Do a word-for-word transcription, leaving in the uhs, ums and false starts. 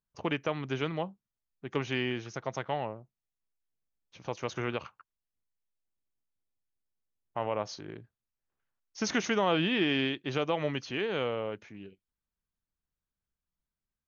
trop les termes des jeunes, moi. Et comme j'ai j'ai cinquante-cinq ans, euh, tu, enfin, tu vois ce que je veux dire. Enfin voilà, c'est c'est ce que je fais dans la vie et, et j'adore mon métier. euh, et puis